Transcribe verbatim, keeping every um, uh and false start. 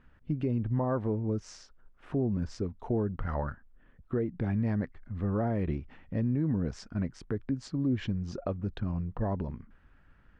He gained marvelous fullness of chord power, great dynamic variety, and numerous unexpected solutions of the tone problem.